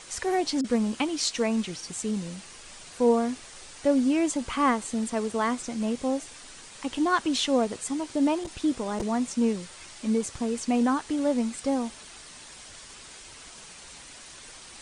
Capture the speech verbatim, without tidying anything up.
Discourage his bringing any strangers to see me, for, though years have passed since I was last at Naples, I cannot be sure that some of the many people I once knew in this place may not be living still.